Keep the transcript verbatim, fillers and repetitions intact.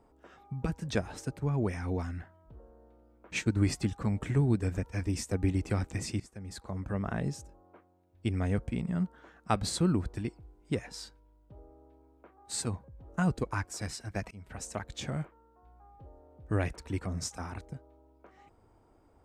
but just to a wear one. Should we still conclude that the stability of the system is compromised? In my opinion, absolutely yes. So, how to access that infrastructure? Right-click on Start.